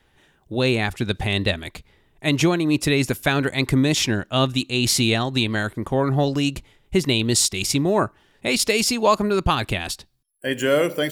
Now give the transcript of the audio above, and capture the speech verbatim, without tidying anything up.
way after the pandemic. And joining me today is the founder and commissioner of the A C L, the American Cornhole League. His name is Stacy Moore. Hey, Stacy, welcome to the podcast. Hey, Joe. Thanks